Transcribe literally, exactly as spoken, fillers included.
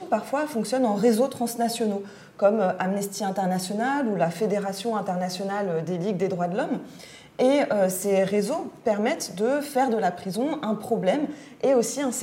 parfois fonctionnent en réseaux transnationaux, comme Amnesty International ou la Fédération internationale des ligues des droits de l'homme. Et euh, ces réseaux permettent de faire de la prison un problème et aussi un